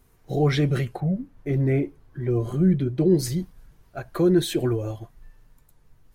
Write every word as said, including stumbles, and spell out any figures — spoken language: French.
Roger Bricout est né le rue de Donzy à Cosne-sur-Loire.